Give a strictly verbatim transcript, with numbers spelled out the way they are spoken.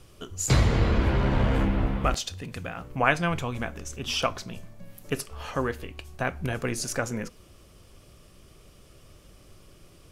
Much to think about. Why is no one talking about this? It shocks me. It's horrific that nobody's discussing this.